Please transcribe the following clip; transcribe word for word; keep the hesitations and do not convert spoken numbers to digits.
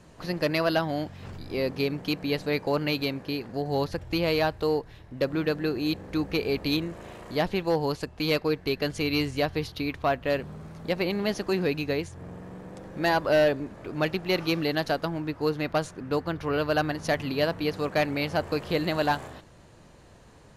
Unboxing करने वाला हूँ गेम की, पी एस फोर एक और नई गेम की। वो हो सकती है या तो डब्ल्यू डब्ल्यू ई टू के एटीन, या फिर वो हो सकती है कोई टेकन सीरीज़, या फिर स्ट्रीट फाइटर, या फिर इनमें से कोई होगी गाइस। मैं अब मल्टीप्लेयर गेम लेना चाहता हूँ बिकॉज मेरे पास दो कंट्रोलर वाला मैंने सेट लिया था पी एस फोर का, एंड मेरे साथ कोई खेलने वाला